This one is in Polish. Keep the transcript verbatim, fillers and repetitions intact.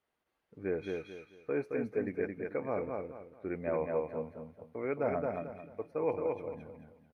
Wiesz, to jest ten inteligentny kawaler, który miał ochotę opowiadać i pocałować mnie.